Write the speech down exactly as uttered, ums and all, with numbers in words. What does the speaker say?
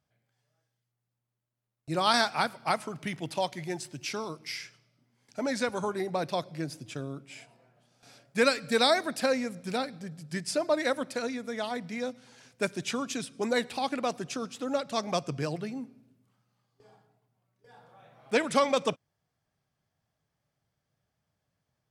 You know, I, I've, I've heard people talk against the church. How many's ever heard anybody talk against the church? Did I, did I ever tell you, did, I, did, did somebody ever tell you the idea that the church is, when they're talking about the church, they're not talking about the building? They were talking about the